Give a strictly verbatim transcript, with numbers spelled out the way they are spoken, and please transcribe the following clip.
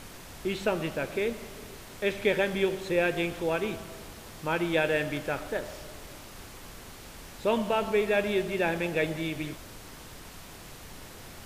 izan ditake, eskerren bihurtzea jainkoari, Mariaren bitartez. Zonbat beilari ez dira hemen gaindi bil.